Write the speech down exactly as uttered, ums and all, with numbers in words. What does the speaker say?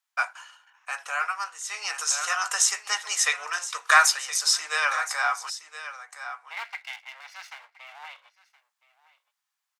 a entrar a una maldición y entonces ya no te sientes ni seguro en tu casa y eso sí de verdad queda muy... Fíjate que en ese sentido